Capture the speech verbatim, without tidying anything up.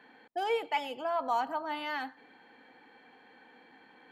เฮ้ยแต่งอีกรอบเหรอทำไมอ่ะ